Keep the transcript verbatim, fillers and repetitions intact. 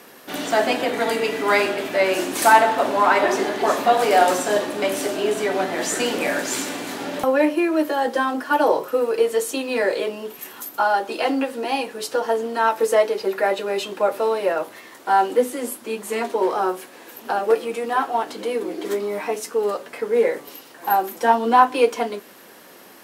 So I think it'd really be great if they try to put more items in the portfolio so it makes it easier when they're seniors. We're here with uh, Dom Cuddle, who is a senior in uh, the end of May, who still has not presented his graduation portfolio. Um, this is the example of uh, what you do not want to do during your high school career. Um, Dom will not be attending